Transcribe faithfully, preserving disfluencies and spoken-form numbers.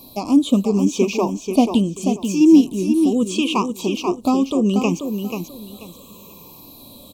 的安全部门携手，在顶级机密云服务器上存储高度敏感。